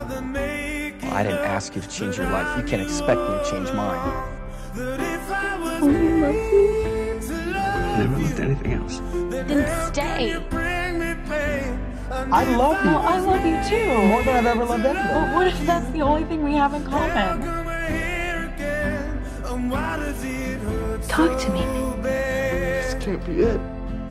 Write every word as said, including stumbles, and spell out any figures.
I didn't ask you to change your life. You can't expect me to change mine. I love you. I never looked at anything else. Then stay. I love you. No, I love you too. More than I've ever loved anyone. But what if that's the only thing we have in common? Talk to me. This can't be it.